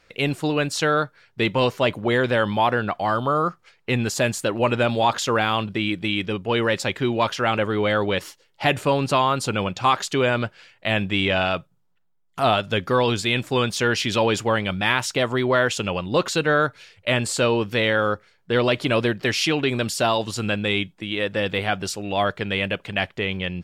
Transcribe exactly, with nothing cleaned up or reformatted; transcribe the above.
influencer. They both like wear their modern armor in the sense that one of them walks around, the the the boy who writes haiku walks around everywhere with headphones on so no one talks to him, and the uh uh the girl who's the influencer, she's always wearing a mask everywhere so no one looks at her. And so they're they're like, you know, they're they're shielding themselves, and then they the they, they have this little arc and they end up connecting, and